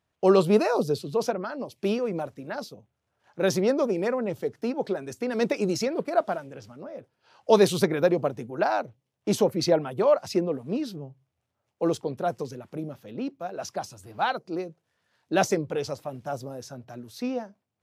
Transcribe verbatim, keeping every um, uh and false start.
O los videos de sus dos hermanos, Pío y Martinazo, recibiendo dinero en efectivo clandestinamente y diciendo que era para Andrés Manuel. O de su secretario particular y su oficial mayor haciendo lo mismo. O los contratos de la prima Felipa, las casas de Bartlett, las empresas fantasma de Santa Lucía.